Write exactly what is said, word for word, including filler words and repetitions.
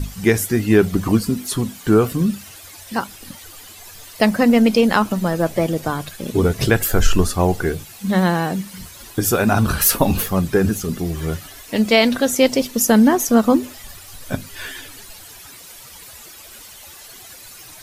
Gäste hier begrüßen zu dürfen. Ja. Dann können wir mit denen auch nochmal über Bällebad reden. Oder Klettverschluss Hauke. Ja. Das ist ein anderer Song von Dennis und Uwe. Und der interessiert dich besonders? Warum?